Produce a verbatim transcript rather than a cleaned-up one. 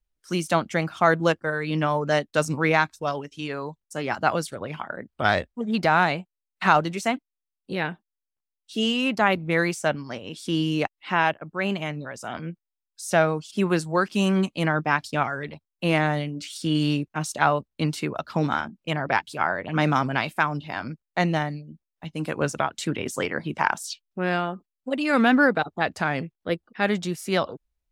please don't drink hard liquor, you know, that doesn't react well with you. So yeah, that was really hard. But did he die? How did you say? Yeah. He died very suddenly. He had a brain aneurysm. So he was working in our backyard and he passed out into a coma in our backyard. And my mom and I found him. And then I think it was about two days later he passed. Well, what do you remember about that time? Like, how did you feel?